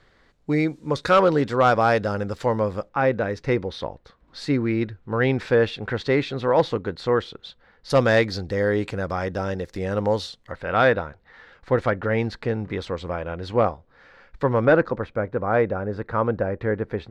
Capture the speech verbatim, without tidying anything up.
We most commonly derive iodine in the form of iodized table salt. Seaweed, marine fish, and crustaceans are also good sources. Some eggs and dairy can have iodine if the animals are fed iodine. Fortified grains can be a source of iodine as well. From a medical perspective, iodine is a common dietary deficiency